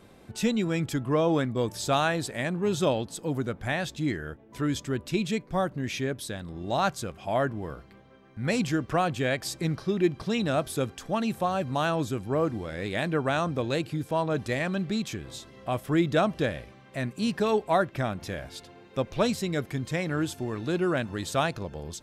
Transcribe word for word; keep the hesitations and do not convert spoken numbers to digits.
Continuing to grow in both size and results over the past year through strategic partnerships and lots of hard work. Major projects included cleanups of twenty-five miles of roadway and around the Lake Eufaula Dam and beaches, a free dump day, an eco art contest, the placing of containers for litter and recyclables,